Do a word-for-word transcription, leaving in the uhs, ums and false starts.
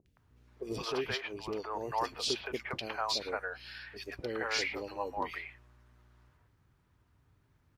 The station was built north of Sidcup Town Centre in the parish of Lamorbey.